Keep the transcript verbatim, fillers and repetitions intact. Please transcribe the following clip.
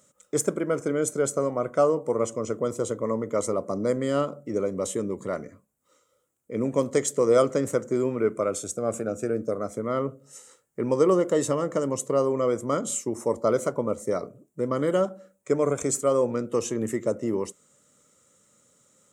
Este primer trimestre ha estado marcado por las consecuencias económicas de la pandemia y de la invasión de Ucrania. En un contexto de alta incertidumbre para el sistema financiero internacional, el modelo de CaixaBank ha demostrado una vez más su fortaleza comercial, de manera que hemos registrado aumentos significativos